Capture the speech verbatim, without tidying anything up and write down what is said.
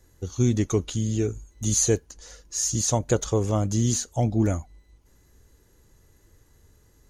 Rue des Coquilles, dix-sept, six cent quatre-vingt-dix Angoulins